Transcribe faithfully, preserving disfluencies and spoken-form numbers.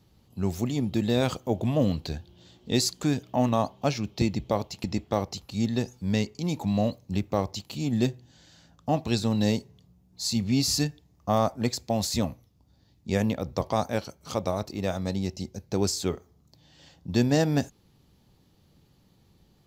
Le volume de l'air augmente. Est-ce qu'on a ajouté des particules, des particules, mais uniquement les particules emprisonnées subissent à l'expansion. يعني الدقائق خضعت إلى عملية التوسع. De même,